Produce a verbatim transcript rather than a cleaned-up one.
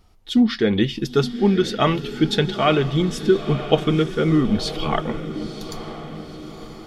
Zuständig ist das Bundesamt für zentrale Dienste und offene Vermögensfragen.